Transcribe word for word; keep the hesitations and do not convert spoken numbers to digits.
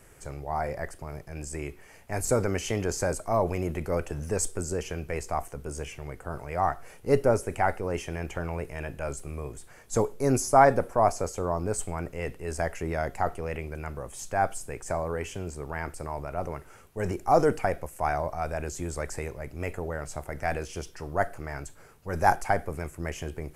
and Y exponent and Z. And so the machine just says, oh, we need to go to this position based off the position we currently are. It does the calculation internally and it does the moves. So inside the processor on this one, it is actually uh, calculating the number of steps, the accelerations, the ramps, and all that other one. Where the other type of file uh, that is used, like say like makerware and stuff like that, is just direct commands, where that type of information is being